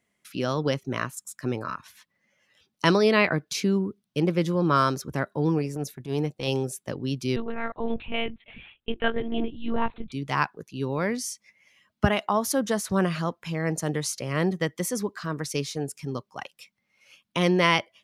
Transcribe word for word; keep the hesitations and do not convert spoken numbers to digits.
feel with masks coming off. Emily and I are two individual moms with our own reasons for doing the things that we do with our own kids. It doesn't mean that you have to do that with yours. But I also just want to help parents understand that this is what conversations can look like, and that